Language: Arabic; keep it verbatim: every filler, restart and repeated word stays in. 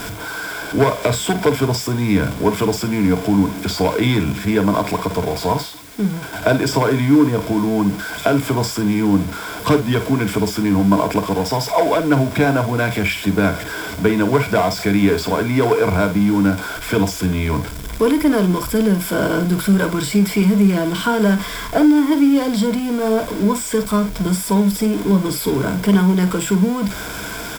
والسلطة الفلسطينية والفلسطينيون يقولون إسرائيل هي من أطلقت الرصاص. الإسرائيليون يقولون الفلسطينيون قد يكون الفلسطينيون هم من أطلق الرصاص، أو أنه كان هناك اشتباك بين وحدة عسكرية إسرائيلية وإرهابيون فلسطينيون. ولكن المختلف دكتور أبو رشيد في هذه الحالة أن هذه الجريمة وثقت بالصوت وبالصورة، كان هناك شهود